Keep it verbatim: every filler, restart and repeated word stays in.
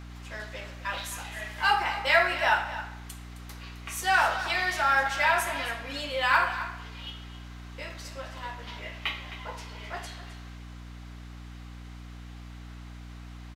chirping outside. Okay, there we go. So here's our joust. I'm going to read it out. Oops, what happened here? What? What?